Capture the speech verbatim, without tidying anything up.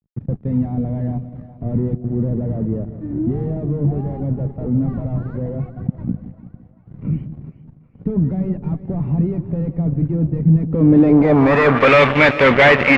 सकते हैं यहाँ लगाया और एक उधर लगा दिया। ये अब हो जाएगा दस साल में बड़ा हो जाएगा। तो गाइज आपको हर एक तरह का वीडियो देखने को मिलेंगे मेरे ब्लॉग में। तो गाइज